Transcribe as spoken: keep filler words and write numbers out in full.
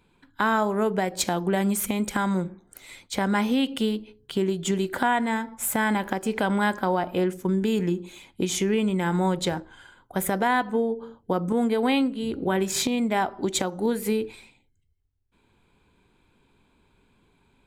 au Robert Kyagulanyi Ssentamu. Chama hiki kilijulikana sana katika mwaka wa elfu mbili ishirini na moja kwa sababu wabunge wengi walishinda uchaguzi